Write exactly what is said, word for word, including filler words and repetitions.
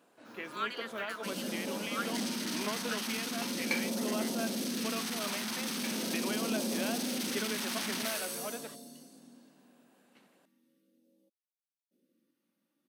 que es muy personal, como escribir un libro. No se lo pierdan, el evento va a estar próximamente de nuevo en la ciudad. Quiero que sepan que es una de las mejores